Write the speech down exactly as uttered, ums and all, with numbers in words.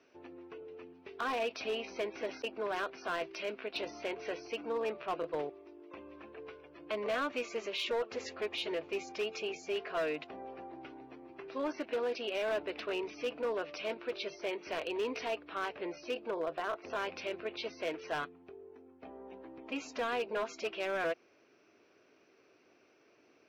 I A T sensor signal outside temperature sensor signal improbable. And now this is a short description of this D T C code. Plausibility error between signal of temperature sensor in intake pipe and signal of outside temperature sensor. This diagnostic error